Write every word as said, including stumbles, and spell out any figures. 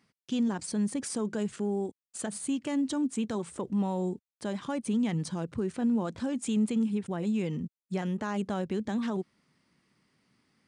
建立信息數據庫，實施跟蹤指導服務，在開展人才培訓和推薦政協委員、人大代表等後